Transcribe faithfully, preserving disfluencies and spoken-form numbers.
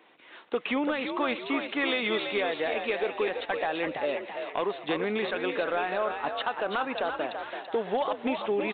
तो क्यों ना इसको इस चीज के लिए यूज किया जाए कि अगर कोई अच्छा टैलेंट है और उस जेन्युइनली स्ट्रगल कर रहा है और अच्छा करना भी चाहता है, तो वो अपनी स्टोरी